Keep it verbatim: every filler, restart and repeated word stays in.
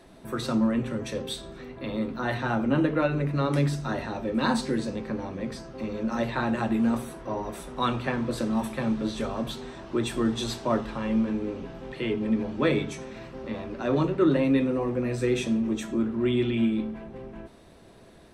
for summer internships. And I have an undergrad in economics, I have a master's in economics, and I had had enough of on-campus and off-campus jobs, which were just part-time and paid minimum wage. And I wanted to land in an organization which would really